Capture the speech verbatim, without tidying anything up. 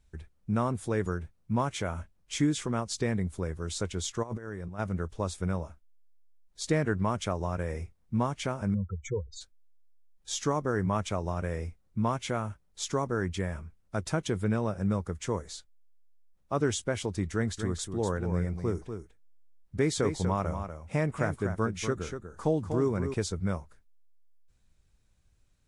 non-flavored, matcha, choose from outstanding flavors such as strawberry and lavender plus vanilla. Standard matcha latte, matcha and milk of choice. Strawberry matcha latte, matcha, strawberry jam, a touch of vanilla and milk of choice. Other specialty drinks, drinks to explore it and they include, include Beso, Beso Clamato, Clamato, handcrafted, handcrafted burnt, burnt sugar, sugar, cold, cold brew and a kiss of milk.